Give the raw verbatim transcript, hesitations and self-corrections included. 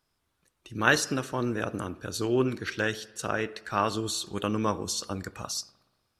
Die meisten davon werden an Person, Geschlecht, Zeit, Kasus oder Numerus angepasst.